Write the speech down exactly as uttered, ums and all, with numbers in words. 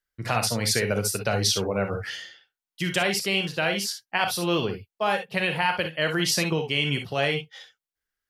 and constantly say that it's the dice or whatever. Do dice games dice? Absolutely. But can it happen every single game you play?